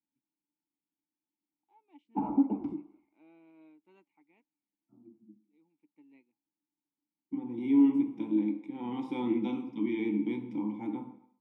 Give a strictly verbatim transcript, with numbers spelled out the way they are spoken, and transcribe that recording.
اه ماشي ده آه، تلات حاجات تلاقيهم في التلاجة. بلاقيهم في التلاجة، يعني مثلا ده الطبيعي، البيض أول حاجة.